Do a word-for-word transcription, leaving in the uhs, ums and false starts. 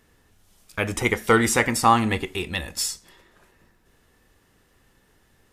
I had to take a thirty second song and make it eight minutes.